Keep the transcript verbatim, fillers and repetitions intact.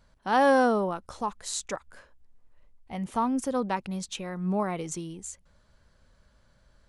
Oh, a clock struck, and Thong settled back in his chair more at his ease.